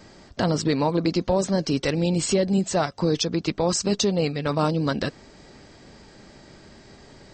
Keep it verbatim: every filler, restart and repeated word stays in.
Danas bi mogli biti poznati termini sjednica koje će biti posvećene imenovanju mandata.